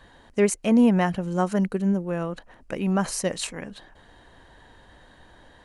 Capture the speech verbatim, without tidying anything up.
There is any amount of love and good in the world, but you must search for it.